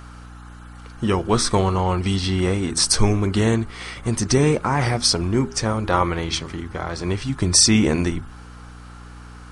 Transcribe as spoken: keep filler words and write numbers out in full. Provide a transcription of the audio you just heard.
Yo, what's going on, V G A? It's Toom again, and today I have some Nuketown domination for you guys. And if you can see in the